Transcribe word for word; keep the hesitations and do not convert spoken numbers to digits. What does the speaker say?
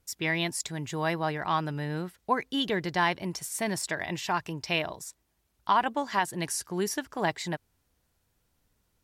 experience to enjoy while you're on the move, or eager to dive into sinister and shocking tales, Audible has an exclusive collection of